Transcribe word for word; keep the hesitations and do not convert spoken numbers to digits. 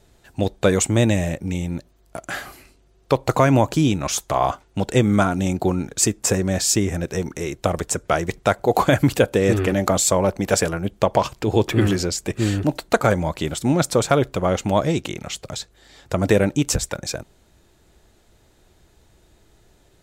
Mutta jos menee, niin totta kai mua kiinnostaa, mutta en mä niin kuin, sit se ei mene siihen, että ei, ei tarvitse päivittää koko ajan, mitä teet, mm. kenen kanssa olet, mitä siellä nyt tapahtuu tyylisesti. Mm. Mm. Mutta totta kai mua kiinnostaa. Mun mielestä se olisi hälyttävää, jos mua ei kiinnostaisi. Tai mä tiedän itsestäni sen.